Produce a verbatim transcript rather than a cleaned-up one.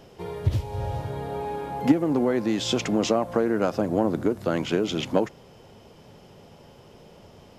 Given the way the system was operated, I think one of the good things is, is most